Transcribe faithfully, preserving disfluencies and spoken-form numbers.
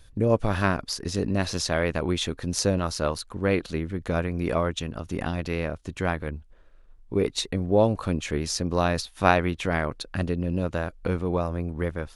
Nor perhaps is it necessary that we should concern ourselves greatly regarding the origin of the idea of the dragon, which in one country symbolized fiery drought and in another overwhelming river